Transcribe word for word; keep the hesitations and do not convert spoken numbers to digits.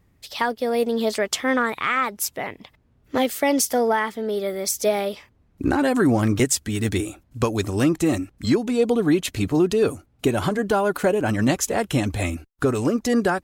calculating his return on ad spend. My friends still laugh at me to this day. Not everyone gets B two B, but with LinkedIn, you'll be able to reach people who do. Get a one hundred dollars credit on your next ad campaign. Go to linkedin dot